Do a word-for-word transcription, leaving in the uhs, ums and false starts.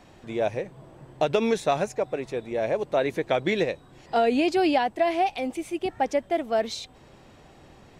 दिया है, अदम्य साहस का परिचय दिया है, वो तारीफ काबिल है। ये जो यात्रा है एनसीसी के पचहत्तर वर्ष